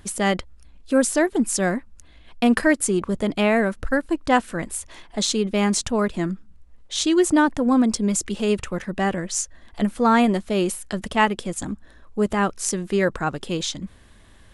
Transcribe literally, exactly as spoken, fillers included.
He said, "Your servant, sir," and curtsied with an air of perfect deference as she advanced toward him. She was not the woman to misbehave toward her betters, and fly in the face of the catechism without severe provocation.